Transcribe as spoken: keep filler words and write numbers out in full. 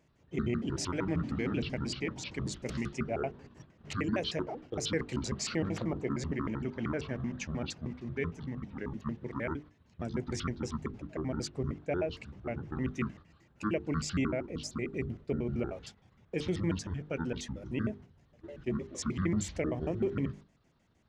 Inicialmente las landscapes que nos permitirá hacer que las acciones de materiales a nivel local sean mucho más contundentes, monitorear en tiempo real, más de trescientas setenta cámaras conectadas que van a permitir que la policía esté en todos lados. Eso es un mensaje para la ciudadanía. Seguimos trabajando en